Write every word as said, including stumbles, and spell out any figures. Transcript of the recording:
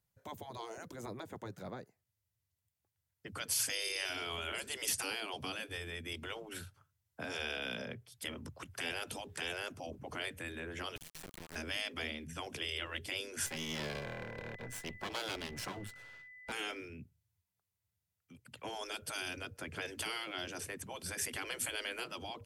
profondeur, là, présentement, ne fait pas le travail. Écoute, c'est euh, un des mystères. On parlait des, des, des Blues euh, qui, qui avaient beaucoup de talent, trop de talent pour, pour connaître le, le genre de qu'on avait. Ben, disons que les Hurricanes, c'est, euh, c'est pas mal la même chose. Euh, on, notre, notre chroniqueur, Jocelyn Thibault, disait que c'est quand même phénoménal de voir